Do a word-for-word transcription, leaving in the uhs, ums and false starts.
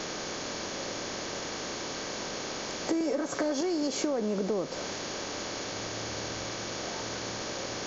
Ты расскажи еще анекдот.